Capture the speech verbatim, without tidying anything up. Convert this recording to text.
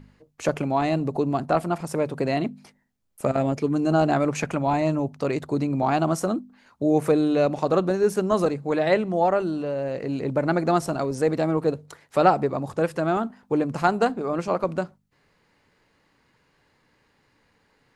بشكل معين بكود معين. انت عارف انها في حسابات وكده يعني، فمطلوب مننا نعمله بشكل معين وبطريقه كودينج معينه مثلا. وفي المحاضرات بندرس النظري والعلم ورا ال- ال- البرنامج ده مثلا، او ازاي بيتعملوا كده، فلا بيبقى مختلف تماما. والامتحان ده بيبقى ملوش علاقه بده.